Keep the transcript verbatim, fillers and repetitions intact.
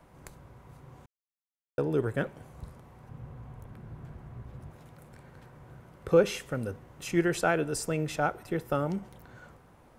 The lubricant. Push from the shooter side of the slingshot with your thumb